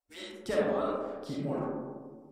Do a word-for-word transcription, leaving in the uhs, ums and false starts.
Vite, Cameron, qui ont